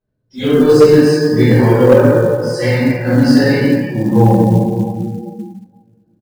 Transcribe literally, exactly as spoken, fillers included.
Theodosius did, however, send emissaries to Rome.